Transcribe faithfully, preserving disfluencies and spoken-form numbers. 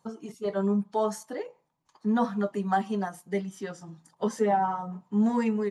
hicieron un postre, no, no te imaginas, delicioso. O sea, muy, muy